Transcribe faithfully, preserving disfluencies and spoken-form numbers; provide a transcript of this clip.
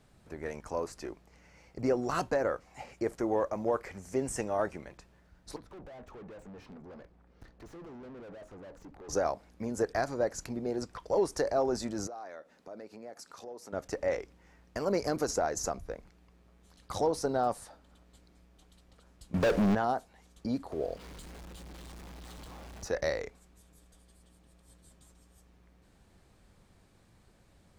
they're getting close to. It'd be a lot better if there were a more convincing argument. So let's go back to our definition of limit. To say the limit of f of x equals L means that f of x can be made as close to L as you desire by making x close enough to A. And let me emphasize something. Close enough, but not equal to A.